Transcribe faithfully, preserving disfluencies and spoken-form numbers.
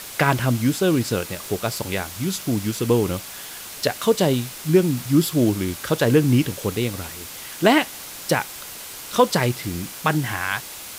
การทำ user research เนี่ยโฟกัสสองอย่าง useful usable เนาะจะเข้าใจเรื่อง useful หรือเข้าใจเรื่องนี้ของคนได้อย่างไรและจะเข้าใจถึงปัญหา